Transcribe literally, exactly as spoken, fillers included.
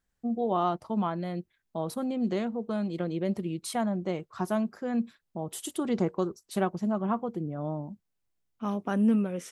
홍보와 더 많은 어, 손님들 혹은 이런 이벤트를 유치하는데 가장 큰 어, 추진돌이 될 것이라고 생각을 하거든요. 아, 맞는 말씀.